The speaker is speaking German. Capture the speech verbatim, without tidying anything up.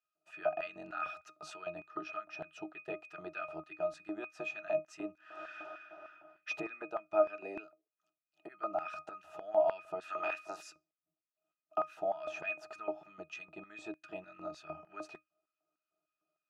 für eine Nacht so einen Kühlschrank schön zugedeckt, damit einfach die ganzen Gewürze schön einziehen. Stelle mir dann parallel über Nacht einen Fond auf, also meistens ein Fond aus Schweinsknochen mit schön Gemüse drinnen, also Wurzel,